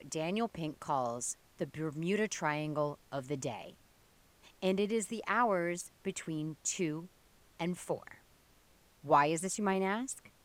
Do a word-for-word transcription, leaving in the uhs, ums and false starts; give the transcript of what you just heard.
Daniel Pink calls the Bermuda Triangle of the day, and it is the hours between two and four. Why is this, you might ask?